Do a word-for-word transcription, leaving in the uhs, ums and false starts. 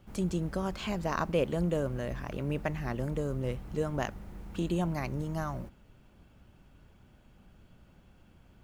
จริงๆก็แทบจะอัปเดตเรื่องเดิมเลยค่ะยังมีปัญหาเรื่องเดิมเลยเรื่องแบบพี่ที่ทำงานงี่เง่า